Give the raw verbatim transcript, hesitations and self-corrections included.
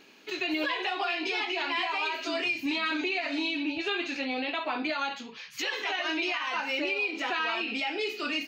Zenye unaenda kuambia watu, niambie mimi hizo vitu zenye unaenda kuambia watu. Sio nitakwambia aje, nini nitakwambia? Mimi stories